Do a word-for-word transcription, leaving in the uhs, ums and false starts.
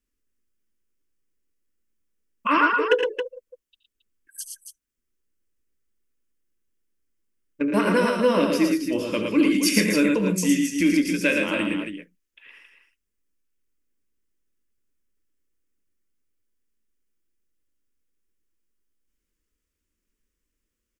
啊，那那那，其实我很不理解他的动机究竟是在哪里啊？